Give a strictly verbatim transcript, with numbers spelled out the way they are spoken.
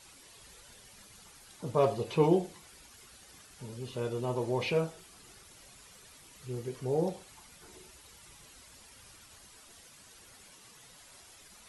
above the tool. I'll just add another washer, do a bit more.